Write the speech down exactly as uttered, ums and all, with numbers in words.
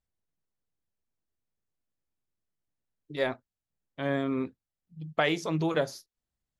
Ya. Em, país Honduras.